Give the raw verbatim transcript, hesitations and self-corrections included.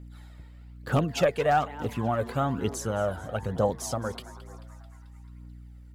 Come check it out if you want to come. It's uh, like adult summer camp.